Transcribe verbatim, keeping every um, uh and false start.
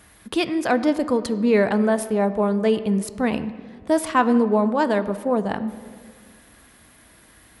Kittens are difficult to rear unless they are born late in the spring, thus having the warm weather before them.